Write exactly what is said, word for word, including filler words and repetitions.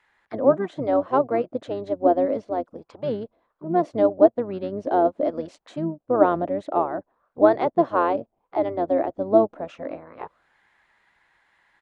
In order to know how great the change of weather is likely to be, we must know what the readings of at least two barometers are, one at the high and another at the low pressure area.